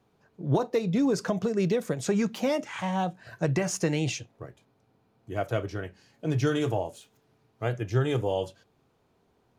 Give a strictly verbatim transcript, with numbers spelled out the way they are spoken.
What they do is completely different. So you can't have a destination. Right. You have to have a journey. And the journey evolves, right? The journey evolves.